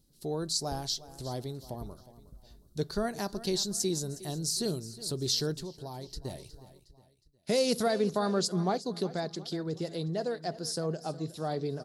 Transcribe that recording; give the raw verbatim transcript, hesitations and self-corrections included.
forward slash thriving farmer. The current application season ends soon, so be sure to apply today. Hey, Thriving Farmers, Michael Kilpatrick here with yet another episode of the Thriving